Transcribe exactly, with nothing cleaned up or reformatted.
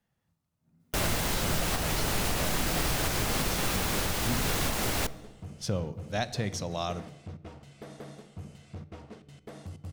So that takes a lot of